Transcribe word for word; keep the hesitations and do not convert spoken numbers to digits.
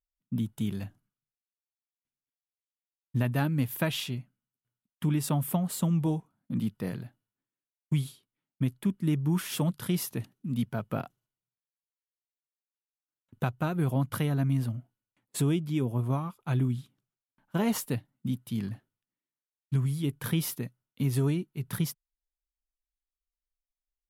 dit-il. La dame est fâchée. Tous les enfants sont beaux, dit-elle. Oui, mais toutes les bouches sont tristes, dit papa. Papa veut rentrer à la maison. Zoé dit au revoir à Louis. Reste, dit-il. Louis est triste et Zoé est triste.